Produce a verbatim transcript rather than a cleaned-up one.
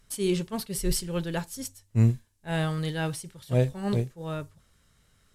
c'est, je pense que c'est aussi le rôle de l'artiste. Mmh. Euh, on est là aussi pour surprendre, ouais, ouais. pour, pour